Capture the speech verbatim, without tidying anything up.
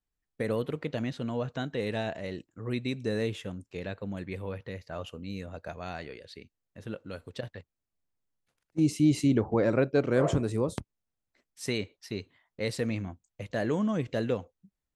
Pero otro que también sonó bastante era el Red Dead Redemption, que era como el viejo oeste de Estados Unidos, a caballo y así. ¿Eso lo, lo escuchaste? Sí, sí, sí, lo jugué. ¿El Red Dead Redemption decís vos? Sí, sí, ese mismo. Está el uno y está el dos.